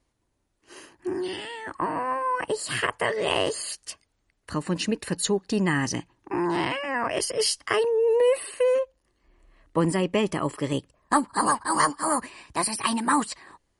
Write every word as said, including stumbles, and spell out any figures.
Oh, ich hatte recht. Frau von Schmidt verzog die Nase. Oh, es ist ein Müffel. Bonsai bellte aufgeregt. Au, au, au, au, au, das ist eine Maus.